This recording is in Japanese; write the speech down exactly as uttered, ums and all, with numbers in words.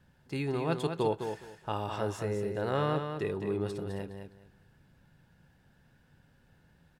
っていうのはちょっとあ反省だなって思いましたね。